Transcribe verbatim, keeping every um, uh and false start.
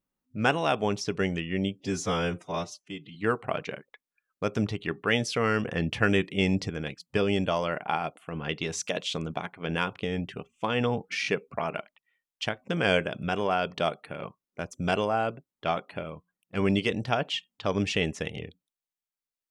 MetaLab wants to bring their unique design philosophy to your project. Let them take your brainstorm and turn it into the next billion dollar app, from idea sketched on the back of a napkin to a final ship product. Check them out at metalab dot co. That's metalab dot co. And when you get in touch, tell them Shane sent you.